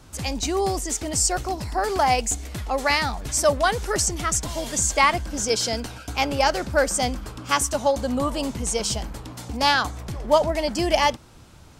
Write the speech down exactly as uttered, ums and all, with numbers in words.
And Jules is going to circle her legs around. So one person has to hold the static position and the other person has to hold the moving position. Now, what we're going to do to add